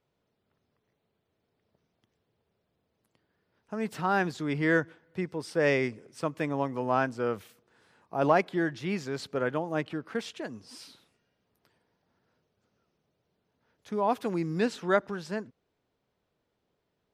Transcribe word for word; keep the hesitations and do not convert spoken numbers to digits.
How many times do we hear people say something along the lines of, I like your Jesus, but I don't like your Christians? Too often we misrepresent